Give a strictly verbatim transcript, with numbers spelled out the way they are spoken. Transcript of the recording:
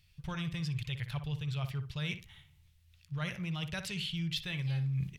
reporting things and can take a couple of things off your plate, right? I mean, like, that's a huge thing. And yeah. then